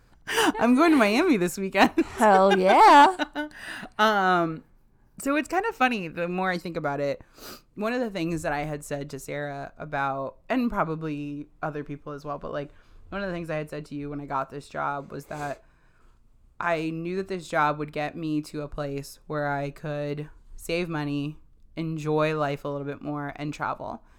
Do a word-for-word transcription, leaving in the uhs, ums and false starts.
I'm going to Miami this weekend. Hell yeah. um, so it's kind of funny. The more I think about it, one of the things that I had said to Sarah about, and probably other people as well, but like one of the things I had said to you when I got this job was that I knew that this job would get me to a place where I could save money, enjoy life a little bit more, and travel.